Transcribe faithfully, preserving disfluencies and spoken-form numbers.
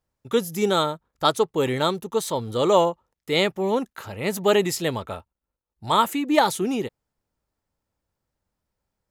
उगच दिना ताचो परिणाम तुका समजलो तें पळोवन खरेंच बरें दिसलें म्हाका. माफी बी आसूं दी रे.